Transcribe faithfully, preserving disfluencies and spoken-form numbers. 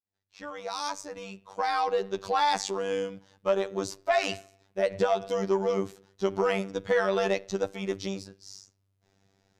Curiosity crowded the classroom, but it was faith that dug through the roof to bring the paralytic to the feet of Jesus.